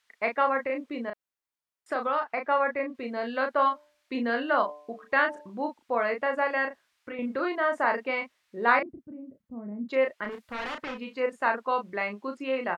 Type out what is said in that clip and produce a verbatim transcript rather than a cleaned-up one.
एका वाटेन पिन सगळो एका वाटेन पिनल्लो तो पिनल्लो उगटांच बूक पळयता जाल्यार प्रिंटूय ना सारकें लायट प्रिंट थोड्यांचेर आनी थोड्या पेजीचेर सारको ब्लँकूच येयला.